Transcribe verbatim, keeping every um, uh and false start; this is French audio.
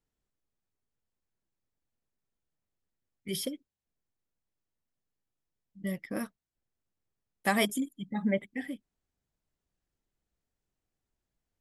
Sécher? D'accord. Paraît-il, c'est par mètre carré.